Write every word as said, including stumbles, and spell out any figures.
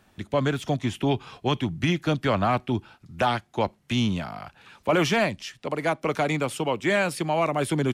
O Palmeiras conquistou ontem o bicampeonato da Copinha. Valeu, gente. Muito obrigado pelo carinho da sua audiência. Uma hora mais um minuto.